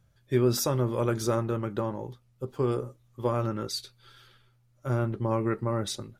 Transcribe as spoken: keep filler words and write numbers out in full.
He was son of Alexander MacDonald, a poor violinist, and Margaret Morrison.